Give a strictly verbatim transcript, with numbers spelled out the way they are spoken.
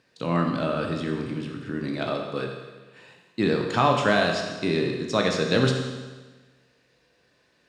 Storm uh, his year when he was recruiting out. But, you know, Kyle Trask, it, it's like I said, never